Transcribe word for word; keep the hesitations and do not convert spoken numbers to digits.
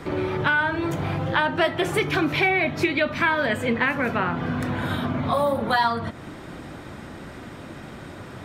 Um, uh, but does it compare to your palace in Agrabah? Oh, well,